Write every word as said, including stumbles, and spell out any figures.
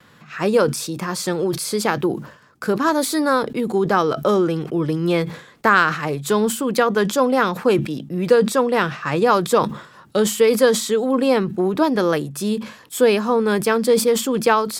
还有其他生物吃下肚。可怕的是呢，预估到了二零五零年，大海中塑胶的重量会比鱼的重量还要重，而随着食物链不断的累积，最后呢，将这些塑胶